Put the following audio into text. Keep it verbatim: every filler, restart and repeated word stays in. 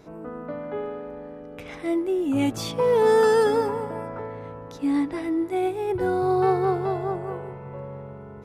看你的手行咱的路，